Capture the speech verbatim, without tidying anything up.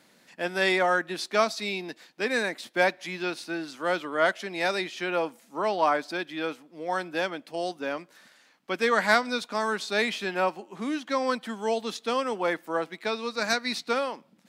And they are discussing, they didn't expect Jesus' resurrection. Yeah, they should have realized it. Jesus warned them and told them. But they were having this conversation of who's going to roll the stone away for us, because it was a heavy stone.